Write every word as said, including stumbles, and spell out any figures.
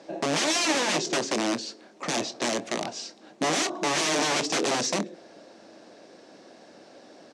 While we're still sinners, Christ died for us. Now, while we were still innocent,